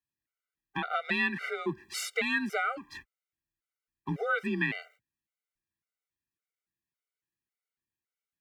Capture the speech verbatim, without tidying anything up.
A man who stands out, a worthy man.